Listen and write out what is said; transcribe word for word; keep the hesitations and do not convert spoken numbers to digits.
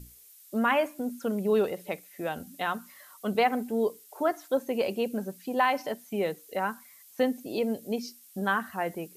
meistens zu einem Jojo-Effekt führen, ja. Und während du kurzfristige Ergebnisse viel leicht erzielst, ja, sind sie eben nicht nachhaltig